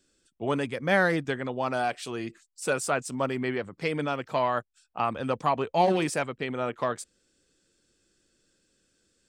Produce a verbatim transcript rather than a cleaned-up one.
But when they get married, they're going to want to actually set aside some money, maybe have a payment on a car, um, and they'll probably always have a payment on a car.